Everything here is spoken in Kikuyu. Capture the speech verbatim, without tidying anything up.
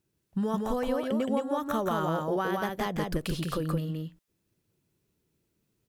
Mwaka ũyũ nĩguo mwaka wao wa gatandatũ kĩhiko-inĩ.